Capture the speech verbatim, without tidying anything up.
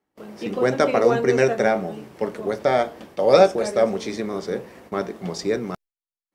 cincuenta para un primer tramo, porque cuesta, toda cuesta muchísimo, no sé, más de como cien más.